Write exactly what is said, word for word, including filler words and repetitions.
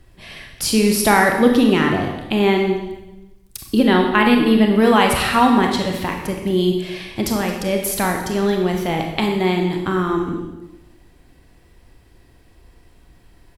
to start looking at it. And, you know, I didn't even realize how much it affected me until I did start dealing with it. And then, um,